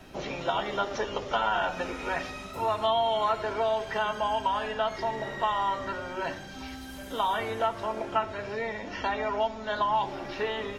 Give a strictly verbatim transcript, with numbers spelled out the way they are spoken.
Il a il padre, ونوعد الروك ليلة القدر ليلة القدر خير من العرش